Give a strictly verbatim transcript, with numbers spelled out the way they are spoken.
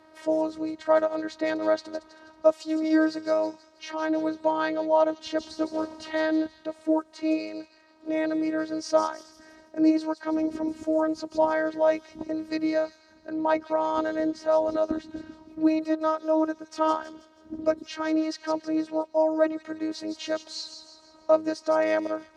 full as we try to understand the rest of it. A few years ago, China was buying a lot of chips that were ten to fourteen nanometers in size. And these were coming from foreign suppliers like NVIDIA and Micron and Intel and others. We did not know it at the time, but Chinese companies were already producing chips of this diameter.